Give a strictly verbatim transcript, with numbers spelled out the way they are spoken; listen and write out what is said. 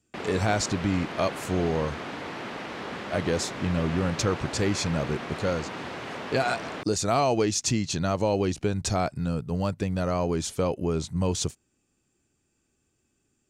It has to be up for, I guess, you know, your interpretation of it, because, yeah, listen, I always teach, and I've always been taught, and the, the one thing that I always felt was most